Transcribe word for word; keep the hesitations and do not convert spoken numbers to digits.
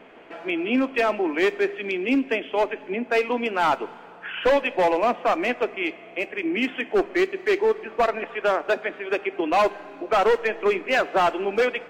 Menino tem amuleto, esse menino tem sorte, esse menino está iluminado. Show de bola, lançamento aqui entre Misso e Copete, pegou desguarnecido a defensiva da equipe do Náutico. O garoto entrou enviesado no meio de